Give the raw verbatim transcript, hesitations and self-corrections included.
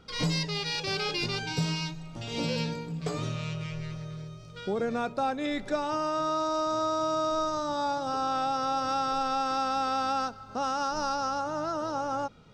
Ore Natanika